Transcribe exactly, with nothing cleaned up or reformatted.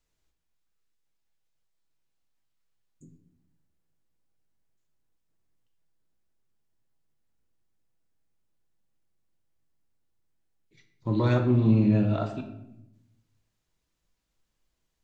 والله يا ابني،